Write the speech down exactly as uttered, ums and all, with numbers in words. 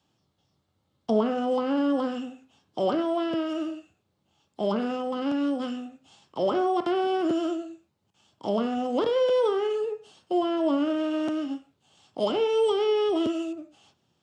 La la la, la la, la la la, la la, la la la, la la, la la.